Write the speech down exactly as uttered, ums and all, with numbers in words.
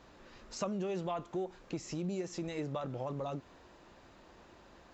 समझो इस बात को कि सीबीएसई ने इस बार बहुत बड़ा